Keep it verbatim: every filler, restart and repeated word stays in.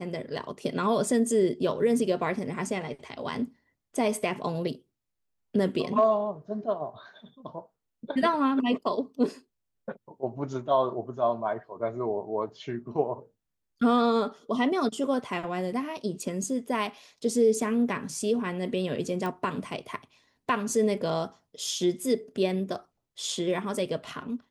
bartender 聊天，然后我甚至有认识一个 bartender， 他现在来台湾，在 staff only 那边。哦，真的哦，知道吗 ，Michael？ 我不知道，我不知道 Michael， 但是我我去过。嗯，我还没有去过台湾的，但他以前是在就是香港西环那边有一间叫棒太太，棒是那个十字边的十，然后这个旁，